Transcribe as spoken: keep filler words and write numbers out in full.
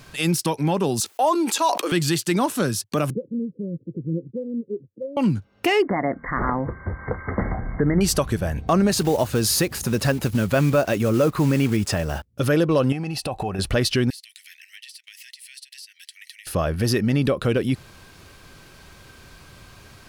in-stock models on top of existing offers. But I've got to move first because when it's gone, it's gone. Go get it, pal. The Mini Stock Event. Unmissable offers sixth to the tenth of November at your local Mini retailer. Available on new Mini stock orders placed during the stock event and registered by thirty-first of December twenty twenty-five. Visit mini dot co dot U K.